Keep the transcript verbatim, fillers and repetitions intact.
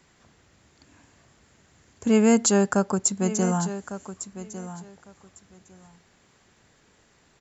привет джой как у тебя дела